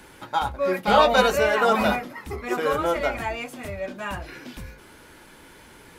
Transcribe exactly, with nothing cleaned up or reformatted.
Porque no, pero se le nota. Pero se ¿cómo nota. Se le agradece de verdad?